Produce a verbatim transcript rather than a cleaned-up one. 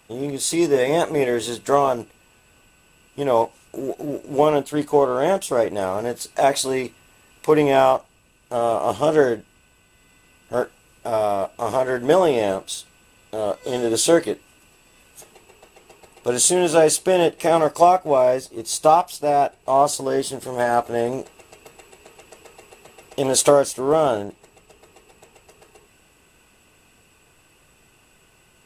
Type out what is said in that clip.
And you can see the amp meters is drawing, you know, one and three quarter amps right now, and it's actually putting out uh, a hundred or uh, a hundred milliamps uh, into the circuit. But as soon as I spin it counterclockwise, it stops that oscillation from happening, and it starts to run.